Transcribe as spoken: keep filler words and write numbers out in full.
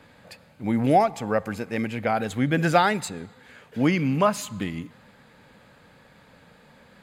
and we want to represent the image of God as we've been designed to, we must be